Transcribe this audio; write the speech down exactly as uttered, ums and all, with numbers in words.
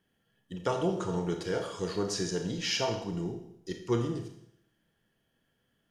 Il part donc en Angleterre rejoindre ses amis Charles Gounod et Pauline.